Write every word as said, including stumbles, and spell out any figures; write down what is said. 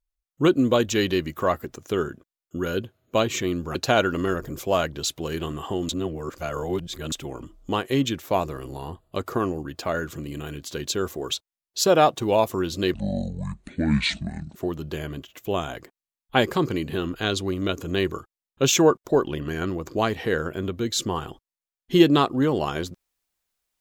Written by J. Davy Crockett the third. Read by Shane Brown. A tattered American flag displayed on the home's nowhere Barrowwood's gunstorm. My aged father-in-law, a colonel retired from the United States Air Force, set out to offer his neighbor a replacement for the damaged flag. I accompanied him as we met the neighbor, a short, portly man with white hair and a big smile. He had not realized